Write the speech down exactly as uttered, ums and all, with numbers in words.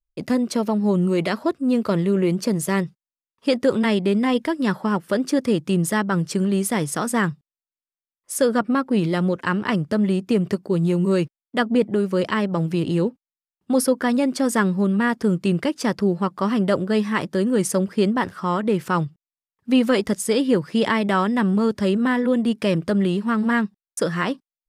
hiện thân cho vong hồn người đã khuất nhưng còn lưu luyến trần gian. Hiện tượng này đến nay các nhà khoa học vẫn chưa thể tìm ra bằng chứng lý giải rõ ràng. Sợ gặp ma quỷ là một ám ảnh tâm lý tiềm thực của nhiều người, đặc biệt đối với ai bóng vía yếu. Một số cá nhân cho rằng hồn ma thường tìm cách trả thù hoặc có hành động gây hại tới người sống khiến bạn khó đề phòng. Vì vậy thật dễ hiểu khi ai đó nằm mơ thấy ma luôn đi kèm tâm lý hoang mang, sợ hãi.